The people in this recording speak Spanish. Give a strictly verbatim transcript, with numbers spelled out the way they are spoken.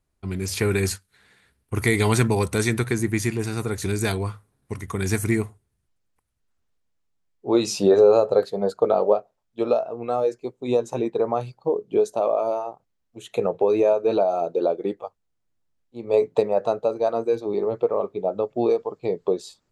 También es chévere eso. Porque digamos en Bogotá siento que es difícil esas atracciones de agua, porque con ese frío. Uy, sí, esas atracciones con agua. Yo la, una vez que fui al Salitre Mágico, yo estaba, ush, que no podía de la, de la gripa. Y me tenía tantas ganas de subirme, pero al final no pude porque pues